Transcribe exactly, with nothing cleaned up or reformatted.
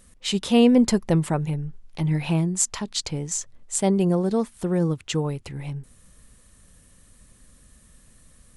She came and took them from him, and her hands touched his, sending a little thrill of joy through him.